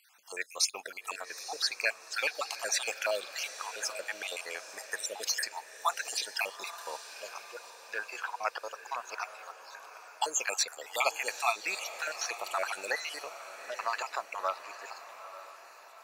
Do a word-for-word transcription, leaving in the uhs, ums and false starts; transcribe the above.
proyecto hacer un poquito más de música, saber cuántas canciones trae el disco, eso también me, me interesó muchísimo. ¿Cuántas canciones trae el disco? Bueno, del disco me atrevo a once canciones, ya las tienes todas listas, se está trabajando en ello. No, ya están todas listas.